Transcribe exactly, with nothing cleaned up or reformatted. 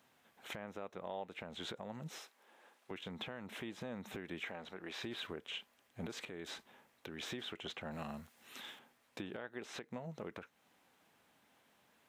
fans out to all the transducer elements, which in turn feeds in through the transmit receive switch. In this case, the receive switch is turned on. The aggregate signal that we